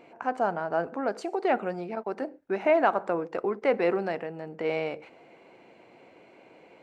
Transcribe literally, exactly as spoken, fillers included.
하잖아. 난 몰라. 친구들이랑 그런 얘기 하거든. 왜 해외 나갔다 올 때 올 때 메로나 이랬는데